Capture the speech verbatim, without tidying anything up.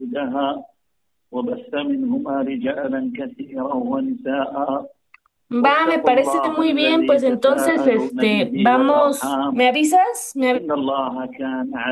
هداها وبث منهما رجالا كثيرا ونساء. Va, me parece muy bien, pues entonces este, vamos, ¿me avisas? ¿Me av- إن الله كان